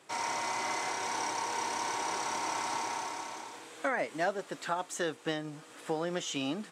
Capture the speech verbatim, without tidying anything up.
Alright, now that the tops have been fully machined,